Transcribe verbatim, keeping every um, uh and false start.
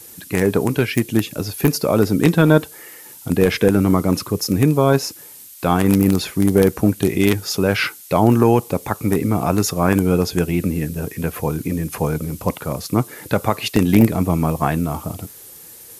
Gehälter unterschiedlich. Also findest du alles im Internet. An der Stelle nochmal ganz kurz ein Hinweis. dein Freeway punkt de slash download. Da packen wir immer alles rein, über das wir reden hier in der, in der Folge, in den Folgen im Podcast. Ne? Da packe ich den Link einfach mal rein nachher.